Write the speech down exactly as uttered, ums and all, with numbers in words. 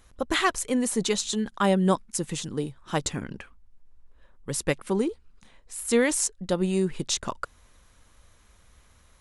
But perhaps in this suggestion I am not sufficiently high-toned. Respectfully, Cyrus W. Hitchcock.